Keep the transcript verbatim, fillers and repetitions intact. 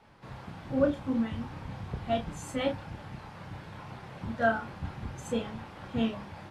Old women had said the same thing.